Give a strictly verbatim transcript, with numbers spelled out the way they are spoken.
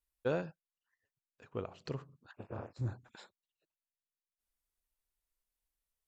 Eh? E quell'altro.